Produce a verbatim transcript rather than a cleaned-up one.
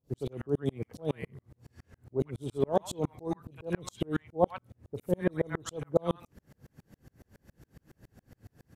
so they're bringing the claim. Witnesses are also important to demonstrate what the family members have gone